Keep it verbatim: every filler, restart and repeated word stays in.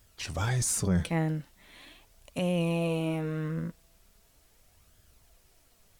שבע עשרה. כן.